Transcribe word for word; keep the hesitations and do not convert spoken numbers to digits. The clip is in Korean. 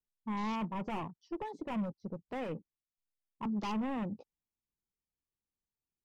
아, 맞아. 출근 시간을 지켰대. 아니, 나는,